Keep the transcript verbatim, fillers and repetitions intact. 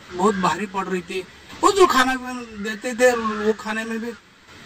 बहुत भारी पड़ रही थी। वो जो खाना देते थे वो खाने में भी